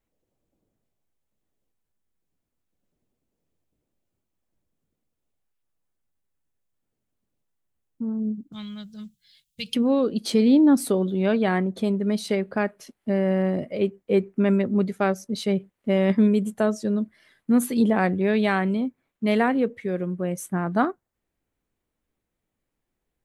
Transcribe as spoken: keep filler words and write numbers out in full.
Hmm, anladım. Peki bu içeriği nasıl oluyor? Yani kendime şefkat e, et, etme modifasyon şey e, meditasyonum nasıl ilerliyor? Yani neler yapıyorum bu esnada?